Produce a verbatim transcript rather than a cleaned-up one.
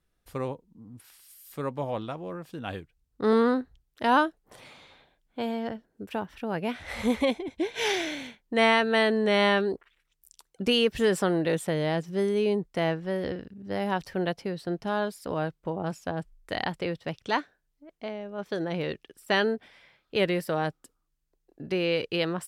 för att, för att behålla vår fina hud? Mm, ja, eh, bra fråga. Nej, men eh, det är precis som du säger, att vi är ju inte, vi, vi har haft hundratusentals år på oss att, att utveckla eh, vår fina hud. Sen är det ju så att det är